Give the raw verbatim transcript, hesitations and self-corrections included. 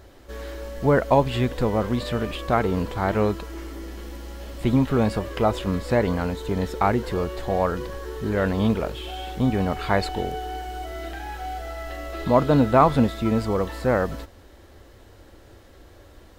were object of a research study entitled The Influence of Classroom Setting on Students' Attitude Toward Learning English in Junior High School. More than a thousand students were observed